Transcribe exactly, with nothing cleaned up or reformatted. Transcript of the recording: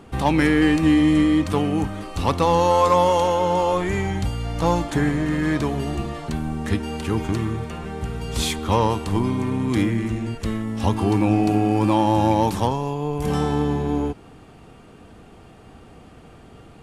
ためにと働いたけど結局四角い箱の中